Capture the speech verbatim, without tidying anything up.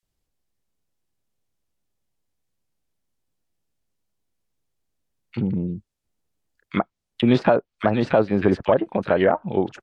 Uhum. Mas, e nos Esta- mas nos Estados Unidos eles podem contrariar? Ou, tipo,